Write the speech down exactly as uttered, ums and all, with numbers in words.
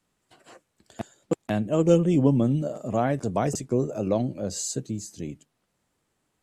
An elderly woman rides a bicycle along a city street.